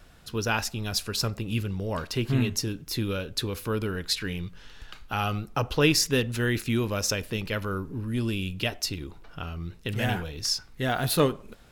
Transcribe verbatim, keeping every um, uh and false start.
was asking us for something even more, taking hmm. it to to a to a further extreme, um, a place that very few of us, I think, ever really get to um, in many yeah. ways. Yeah. So